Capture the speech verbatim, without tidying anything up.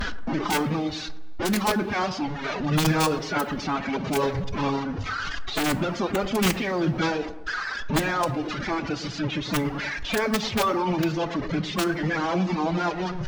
the Cardinals. They'll be hard to pass on when you know that Stafford's not going to play. Um, so that's that's when you can't really bet now, but for contest it's interesting. Travis Sweat on is up for Pittsburgh, and now I wasn't on that one.